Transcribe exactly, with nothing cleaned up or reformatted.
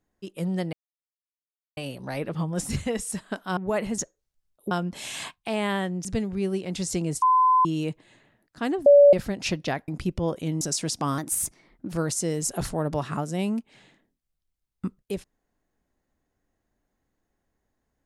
in the name, right, of homelessness. um, what has, um, and it's been really interesting is the kind of different trajectory people in this response versus affordable housing. If